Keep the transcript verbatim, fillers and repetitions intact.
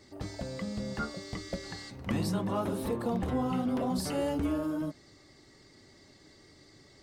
Mais un brave fait comme moi nous renseigne.